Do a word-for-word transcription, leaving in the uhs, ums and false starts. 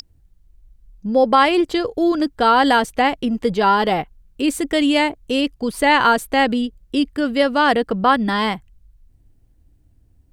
Mobile च हून काल आस्तै इंतजार ऐ इस करियै एह् कुसै आस्तै बी इक व्यवहारक ब्हान्ना ऐ।